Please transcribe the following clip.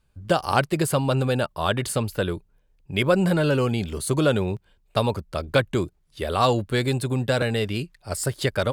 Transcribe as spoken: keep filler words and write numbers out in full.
పెద్ద ఆర్థిక సంబంధమైన ఆడిట్ సంస్థలు నిబంధనలలోని లొసుగులను తమకు తగ్గట్టు ఎలా ఉపయోగించుకుంటారనేది అసహ్యకరం.